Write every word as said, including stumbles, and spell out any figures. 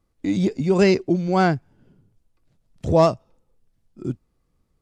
il y aurait au moins trois, euh,